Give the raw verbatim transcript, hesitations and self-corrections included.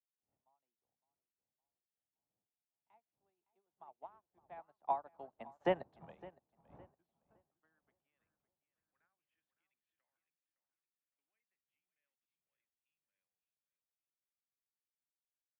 Actually, it was my wife who found this article and sent it to me.